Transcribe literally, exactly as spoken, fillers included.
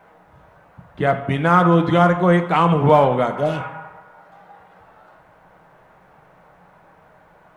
क्या बिना रोजगार को एक काम हुआ होगा क्या?